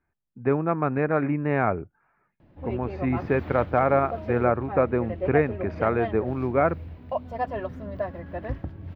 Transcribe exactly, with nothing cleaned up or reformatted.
de una manera lineal, como si se tratara de la ruta de un tren que sale de un lugar.